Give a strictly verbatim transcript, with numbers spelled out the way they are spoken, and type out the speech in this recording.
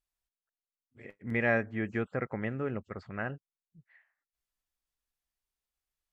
Eh, Mira, yo, yo te recomiendo en lo personal,